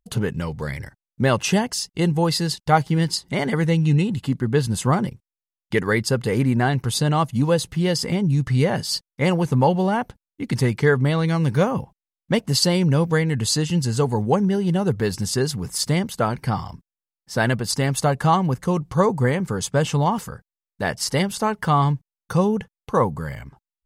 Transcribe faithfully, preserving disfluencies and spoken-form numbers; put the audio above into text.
ultimate no-brainer. Mail checks, invoices, documents, and everything you need to keep your business running. Get rates up to eighty-nine percent off U S P S and U P S. And with the mobile app, you can take care of mailing on the go. Make the same no-brainer decisions as over one million other businesses with Stamps dot com. Sign up at Stamps dot com with code PROGRAM for a special offer. That's Stamps dot com, code PROGRAM.